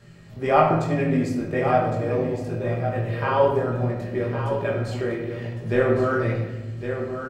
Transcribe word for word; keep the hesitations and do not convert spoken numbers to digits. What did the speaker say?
The opportunities that they have available to them and how they're going to be able to demonstrate their learning, their learning.